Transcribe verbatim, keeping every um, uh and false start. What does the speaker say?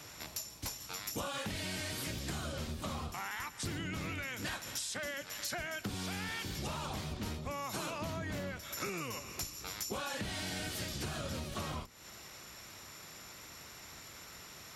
What is it good for? Absolutely. Now. Say it, say it, say it. Whoa. Uh, oh, yeah. Uh. What is it good for?